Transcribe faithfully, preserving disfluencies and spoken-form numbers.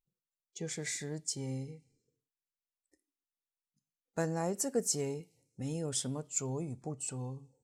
就是十节。本来这个节没有什么浊与不浊，